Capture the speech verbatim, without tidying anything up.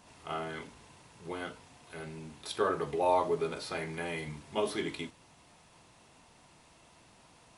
I went and started a blog with the same name, mostly to keep